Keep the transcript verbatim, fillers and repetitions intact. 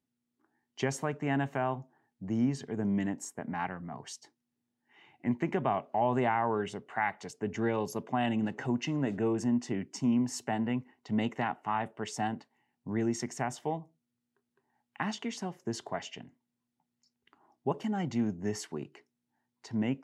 Just like the N F L, these are the minutes that matter most. And think about all the hours of practice, the drills, the planning, and the coaching that goes into team spending to make that five percent really successful. Ask yourself this question: what can I do this week to make